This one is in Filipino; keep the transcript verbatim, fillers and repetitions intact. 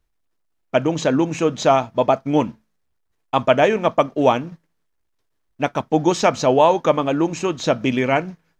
kadung sa lungsod sa Babatngon. Ang padayon nga pag-uwan nakapugosab sa wow ka mga lungsod sa biliran